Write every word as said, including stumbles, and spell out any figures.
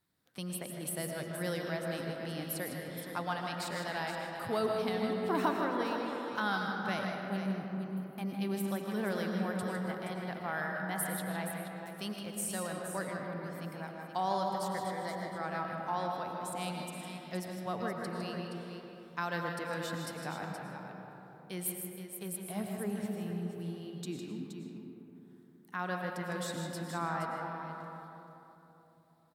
things that he says like really resonate with me, and certain I want to make sure that I quote him properly. Um, but when, when and it was like literally more toward the end of our message, but I think it's so important when we think about all of the scripture that he brought out and all of what he was saying. It was what we're doing out of a devotion to God is is, is everything we do out of a devotion to God